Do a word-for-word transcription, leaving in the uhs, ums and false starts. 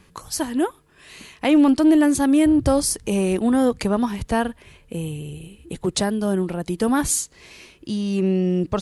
cosas, ¿no? Hay un montón de lanzamientos, eh, uno que vamos a estar eh, escuchando en un ratito más. Y por